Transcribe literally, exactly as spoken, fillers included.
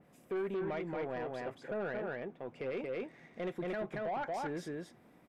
thirty microamps of current, okay? And if we count the boxes,